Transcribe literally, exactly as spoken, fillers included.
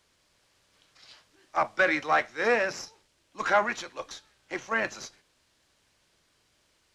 I bet he'd like this. Look how rich it looks. Hey, Francis,